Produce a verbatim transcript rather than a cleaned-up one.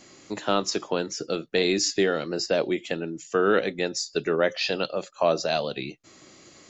One consequence of Bayes' theorem is that we can infer against the direction of causality.